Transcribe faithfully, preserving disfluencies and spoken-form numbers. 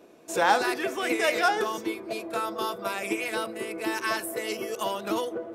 Savages like that, guys? Don't make me come off my heel, nigga. I say you all know.